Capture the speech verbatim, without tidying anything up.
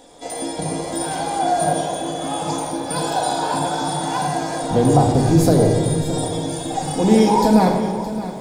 เป็นบัตรพิเศษวันนี้ขนาด